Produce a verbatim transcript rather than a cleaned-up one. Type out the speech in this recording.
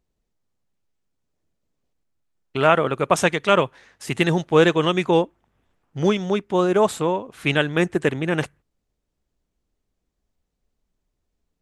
Claro, lo que pasa es que, claro, si tienes un poder económico muy, muy poderoso, finalmente terminan, es-